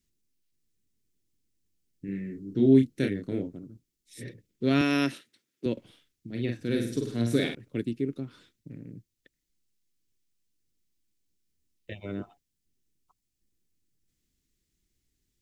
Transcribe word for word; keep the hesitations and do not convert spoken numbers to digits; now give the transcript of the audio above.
うん、どう言ったらいいのかもわからない。うわー、そう。まあいいや、とりあえずちょっと話そうや。これでいけるか。うん。やばいな